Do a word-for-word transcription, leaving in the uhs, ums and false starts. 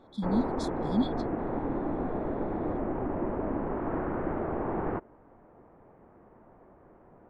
Can you explain it?